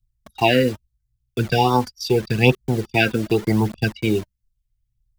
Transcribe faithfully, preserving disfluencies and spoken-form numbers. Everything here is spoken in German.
Fall und darauf zur direkten Gefährdung der Demokratie.